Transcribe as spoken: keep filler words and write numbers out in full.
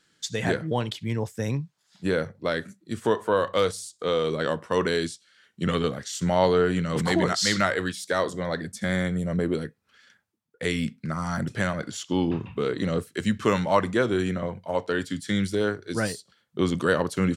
So they had yeah. one communal thing. Yeah, like for for us, uh, like our pro days, you know, they're like smaller. You know, of maybe course. not maybe not every scout is going to like attend. You know, maybe like eight, nine, depending on like the school. But you know, if, if you put them all together, you know, all thirty-two teams there, it's, right. it was a great opportunity